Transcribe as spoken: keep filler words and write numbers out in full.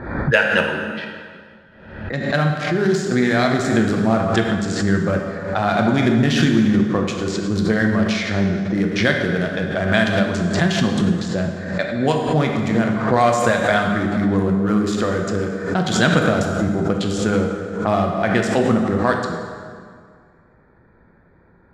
that evolution. And, and I'm curious, I mean, obviously there's a lot of differences here, but uh, I believe initially when you approached this, it was very much trying to be objective, and I, and I imagine that was intentional to an extent. At what point did you kind of cross that boundary, if you will, and really started to not just empathize with people, but just to, uh, I guess, open up your heart to it?